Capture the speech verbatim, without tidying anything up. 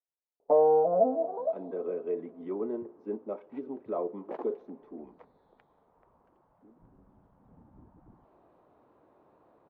Andere Religionen sind nach diesem Glauben Götzentum.